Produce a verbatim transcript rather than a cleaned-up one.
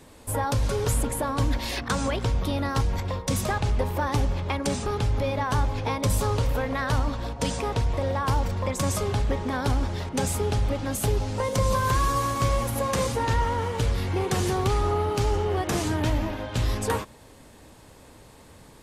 Music song, I'm waking up. We stop the fight and we pump it up, and it's over now. We got the love. There's no secret now, no secret, no secret. When the lights are bright, they don't know what they heard. So